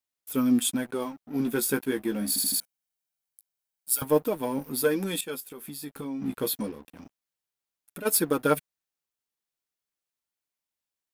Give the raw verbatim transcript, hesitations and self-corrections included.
Astronomicznego Uniwersytetu Jagiellońskiego. Zawodowo zajmuje się astrofizyką i kosmologią. W pracy badawczej